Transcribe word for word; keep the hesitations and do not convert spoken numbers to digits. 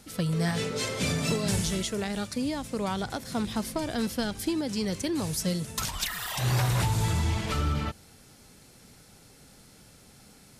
فينا. والجيش العراقي يعثر على أضخم حفار أنفاق في مدينة الموصل.